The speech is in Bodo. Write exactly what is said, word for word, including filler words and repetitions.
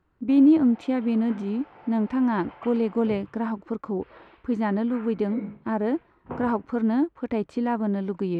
बेनि ओंथिया बेनो दि नोंथाङा गले गले ग्राहकफोरखौ फैजानो लुबैदों आरो ग्राहकफोरनो फोथायथि लाबोनो लुगैयो।